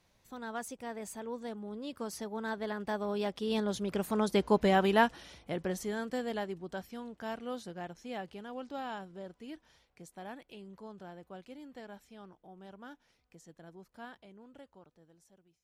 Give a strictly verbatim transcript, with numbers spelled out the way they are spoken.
Zona básica de salud de Muñico, según ha adelantado hoy aquí en los micrófonos de COPE Ávila el presidente de la Diputación, Carlos García, quien ha vuelto a advertir que estarán en contra de cualquier integración o merma que se traduzca en un recorte del servicio.